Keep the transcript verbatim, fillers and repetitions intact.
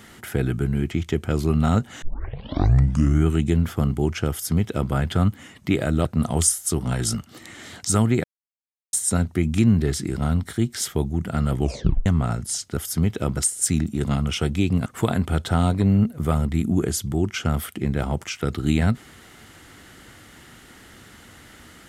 Fälle benötigte Personal, Angehörigen von Botschaftsmitarbeitern, die erlaubten auszureisen. Saudi-Arabien ist seit Beginn des Iran-Kriegs vor gut einer Woche mehrmals das Mitarbeitsziel iranischer Gegner. Vor ein paar Tagen war die U S-Botschaft in der Hauptstadt Riad